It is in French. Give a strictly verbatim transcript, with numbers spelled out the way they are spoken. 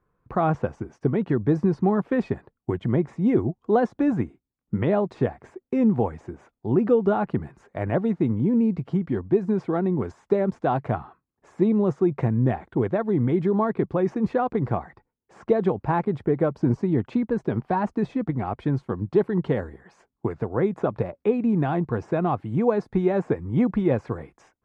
Processes to make your business more efficient, which makes you less busy. Mail checks, invoices, legal documents, and everything you need to keep your business running with Stamps dot com. Seamlessly connect with every major marketplace and shopping cart. Schedule package pickups and see your cheapest and fastest shipping options from different carriers, with rates up to eighty-nine percent off U S P S and U P S rates.